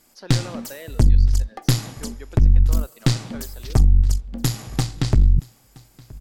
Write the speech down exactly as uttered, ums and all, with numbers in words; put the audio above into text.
Salió la batalla de los dioses en el cine. Yo, yo pensé que en toda Latinoamérica había salido.